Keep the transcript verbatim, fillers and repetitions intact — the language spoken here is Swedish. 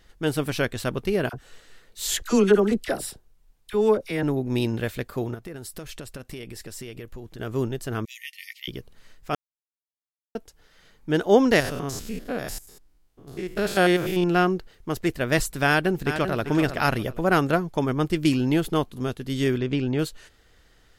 men som försöker sabotera. Skulle de lyckas, då är nog min reflektion att det är den största strategiska seger Putin har vunnit sedan han började det här kriget. Men om det är man splittrar Sverige och Finland, man splittrar västvärlden, för det är klart alla kommer ganska arga på varandra. Kommer man till Vilnius, NATO-mötet i juli i Vilnius,